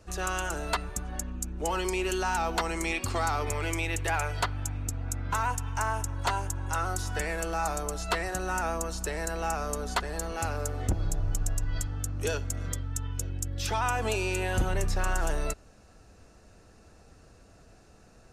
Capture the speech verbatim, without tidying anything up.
Time. Wanted me to lie, wanted me to cry, wanted me to die. I, I, I, I'm staying alive, I'm staying alive, I'm staying alive, I'm staying alive. Yeah. Try me a hundred times.